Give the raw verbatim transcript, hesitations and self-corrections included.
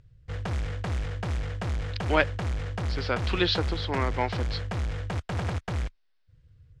Ouais, c'est ça, tous les châteaux sont là-bas en fait.